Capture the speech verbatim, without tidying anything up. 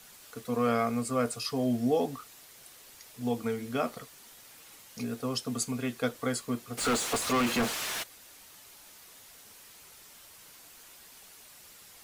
которая называется шоу-влог, влог-навигатор, для того, чтобы смотреть, как происходит процесс постройки